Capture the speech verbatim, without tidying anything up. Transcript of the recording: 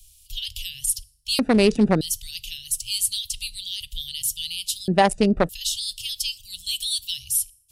Podcast. The information from this broadcast is not to be relied upon as financial, investing, professional